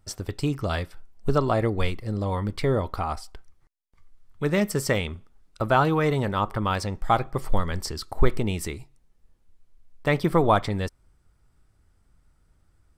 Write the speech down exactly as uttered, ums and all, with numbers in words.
the fatigue life with a lighter weight and lower material cost. With Ansys AIM, evaluating and optimizing product performance is quick and easy. Thank you for watching this.